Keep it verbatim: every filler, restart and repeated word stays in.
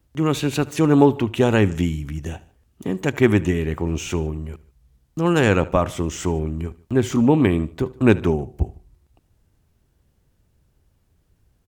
di una sensazione molto chiara e vivida, niente a che vedere con un sogno. Non le era parso un sogno, né sul momento né dopo.